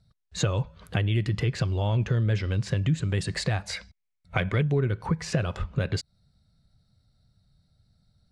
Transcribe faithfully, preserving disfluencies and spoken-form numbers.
So, I needed to take some long-term measurements and do some basic stats. I breadboarded a quick setup that